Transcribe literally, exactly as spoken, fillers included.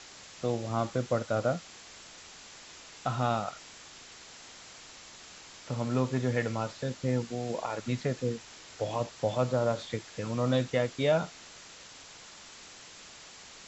तो वहाँ पे पढ़ता था। हाँ, तो हम लोग के जो हेडमास्टर थे वो आर्मी से थे। बहुत बहुत ज़्यादा स्ट्रिक्ट थे। उन्होंने क्या किया।